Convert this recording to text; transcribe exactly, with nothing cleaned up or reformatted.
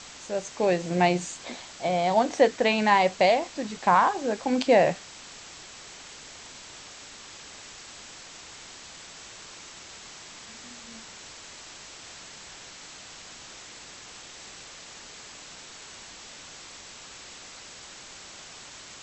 essas coisas, mas é, onde você treina é perto de casa? Como que é?